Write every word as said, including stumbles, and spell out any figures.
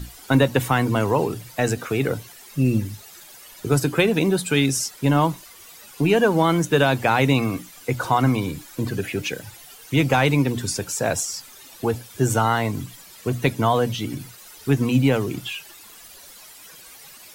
And that defined my role as a creator. Mm. Because the creative industries, you know, we are the ones that are guiding economy into the future. We are guiding them to success with design, with technology, with media reach.